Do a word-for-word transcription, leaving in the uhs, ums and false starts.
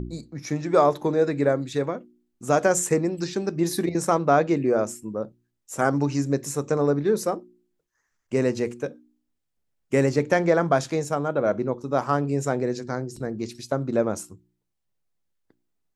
üçüncü bir alt konuya da giren bir şey var. Zaten senin dışında bir sürü insan daha geliyor aslında. Sen bu hizmeti satın alabiliyorsan gelecekte. Gelecekten gelen başka insanlar da var. Bir noktada hangi insan gelecekten hangisinden geçmişten bilemezsin.